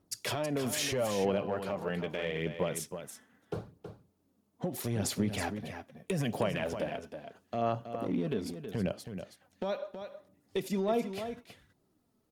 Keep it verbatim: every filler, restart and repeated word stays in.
kind of show that we're covering today, but hopefully us recapping it isn't quite as bad. Uh, maybe it is. Who knows? Who knows? But if you like